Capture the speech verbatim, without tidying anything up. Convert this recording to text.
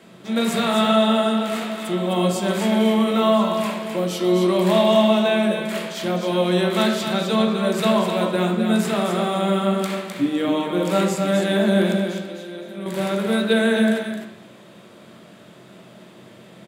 بزن تو آسمونا با شور و حال شبای مشهد و رضا قدم بزن بیا به وزنه رو بر بده